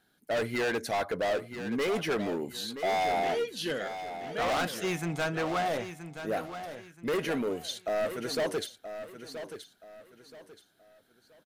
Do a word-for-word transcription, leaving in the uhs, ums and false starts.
are here to talk about here to major talk about moves. Major, uh, major. Uh, the off season's underway. Season's underway. Yeah. Major moves uh, for the Celtics. Uh, for the Celtics. Uh, for the Celtics.